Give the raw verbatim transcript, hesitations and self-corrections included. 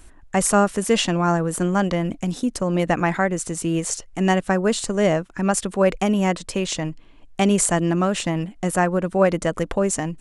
I saw a physician while I was in London, and he told me that my heart is diseased, and that if I wish to live, I must avoid any agitation, any sudden emotion, as I would avoid a deadly poison.